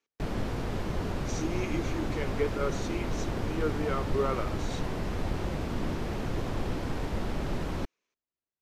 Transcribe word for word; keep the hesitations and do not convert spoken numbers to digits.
See if you can get our seats near the umbrellas.